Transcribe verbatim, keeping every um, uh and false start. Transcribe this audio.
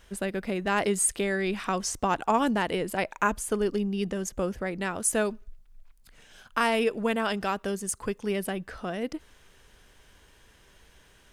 was like, okay, that is scary how spot on that is. I absolutely need those both right now. So I went out and got those as quickly as I could.